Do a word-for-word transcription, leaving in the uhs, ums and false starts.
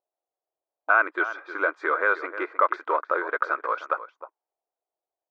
Äänitys Silenzio Helsinki kaksituhattayhdeksäntoista.